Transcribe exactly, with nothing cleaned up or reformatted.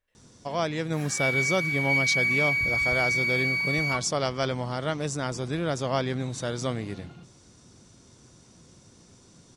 آقا علی ابن موسی رضا دیگه، ما مشهدی‌ها بالاخره عزاداری میکنیم هر سال اول محرم، اذن عزاداری رو از آقا علی ابن موسی رضا میگیریم.